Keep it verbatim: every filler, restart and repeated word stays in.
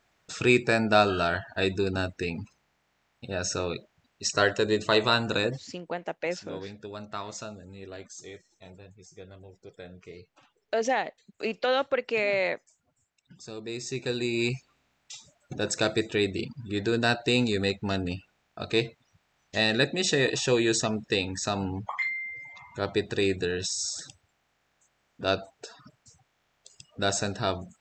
free ten dollars, I do nothing. Yeah, so he started with five hundred. cincuenta pesos. It's going to one thousand and he likes it. And then he's gonna move to ten K. O sea, y todo porque... So basically, that's copy trading. You do nothing, you make money. Okay? And let me sh show you something, some copy traders that doesn't have